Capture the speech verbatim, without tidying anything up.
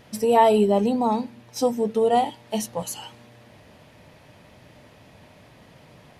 Es de Aída Limón, su futura esposa.